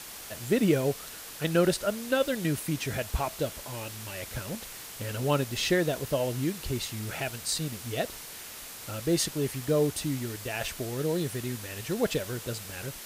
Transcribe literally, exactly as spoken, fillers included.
that video, I noticed another new feature had popped up on my account, and I wanted to share that with all of you in case you haven't seen it yet. Uh, basically, if you go to your dashboard or your video manager, whichever, it doesn't matter,